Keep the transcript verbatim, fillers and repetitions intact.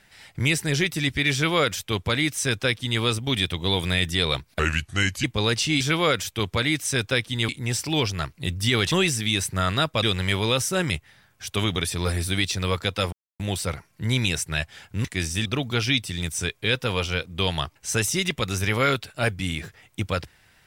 Местные жители переживают, что полиция так и не возбудит уголовное дело. А ведь найти палачей переживают, что полиция так и не, не сложно. Девочка, но известна она палеными волосами, что выбросила изувеченного кота в мусор, не местная, но друга жительницы этого же дома. Соседи подозревают обеих и под